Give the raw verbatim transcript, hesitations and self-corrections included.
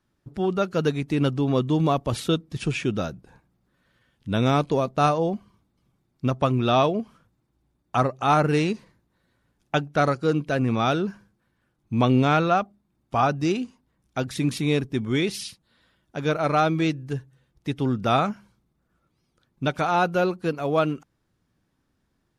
Puda kadagiti na dumaduma apaset ti sosyudad. Nangato a tao, napanglaw, ar-are, agtaraken ti animal, mangalap, padi, agsingsinger ti buwis, agar aramid ti tulda, nakaadal ken awan